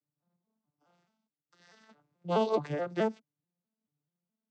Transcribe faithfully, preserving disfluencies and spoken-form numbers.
Well, okay, I'm good.